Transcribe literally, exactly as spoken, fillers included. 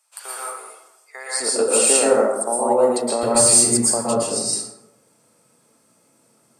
So sure, falling into dark seas clutches.